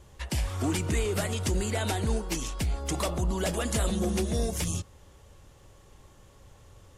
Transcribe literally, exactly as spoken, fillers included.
Ulipe vani tumira manudi tukabudula twanta mu movie